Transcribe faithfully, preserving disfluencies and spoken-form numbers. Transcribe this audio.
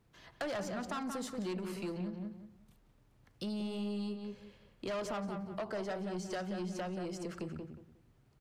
Aliás, nós estávamos a escolher o filme e, e elas estavam tipo, ok, já vi este, já vi este, já vi este. Eu fiquei tipo,